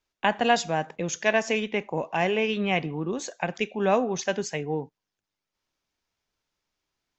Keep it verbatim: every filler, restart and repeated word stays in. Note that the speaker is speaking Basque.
Atlas bat euskaraz egiteko ahaleginari buruz artikulu hau gustatu zaigu.